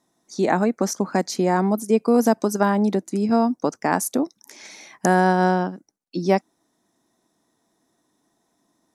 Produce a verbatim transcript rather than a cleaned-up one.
Ti ahoj posluchači, já moc děkuji za pozvání do tvýho podcastu. Uh, jak